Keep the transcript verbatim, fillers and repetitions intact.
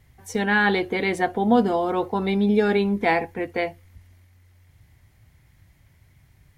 Nazionale Teresa Pomodoro come migliore interprete.